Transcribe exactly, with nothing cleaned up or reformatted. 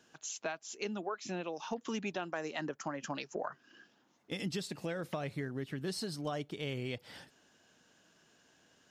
that's that's in the works, and it'll hopefully be done by the end of twenty twenty-four. And just to clarify here, Richard, this is like a